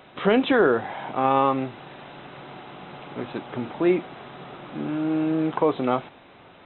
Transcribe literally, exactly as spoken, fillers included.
Printer, um, is it complete? Mm, close enough.